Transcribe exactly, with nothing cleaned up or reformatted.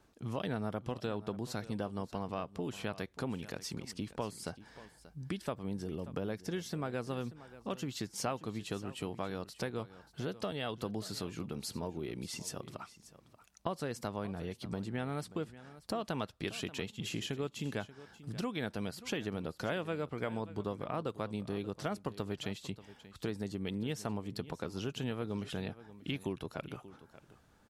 Wojna na raporty o autobusach niedawno opanowała półświatek komunikacji miejskiej w Polsce. Bitwa pomiędzy lobby elektrycznym a gazowym oczywiście całkowicie odwróciła uwagę od tego, że to nie autobusy są źródłem smogu i emisji C O dwa. O co jest ta wojna i jaki będzie miała na nas wpływ, to temat pierwszej części dzisiejszego odcinka. W drugiej natomiast przejdziemy do Krajowego Programu Odbudowy, a dokładniej do jego transportowej części, w której znajdziemy niesamowity pokaz życzeniowego myślenia i kultu cargo.